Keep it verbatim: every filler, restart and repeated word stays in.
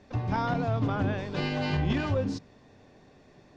heart of mine. You would